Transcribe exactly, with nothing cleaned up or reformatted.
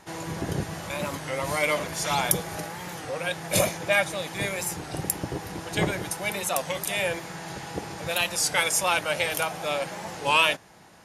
and I'm, and I'm right over the side. And what I naturally do is, particularly if it's windy, is I'll hook in, and then I just kind of slide my hand up the line.